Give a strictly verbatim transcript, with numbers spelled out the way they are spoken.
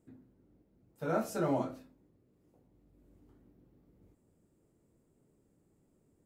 ثلاث سنوات.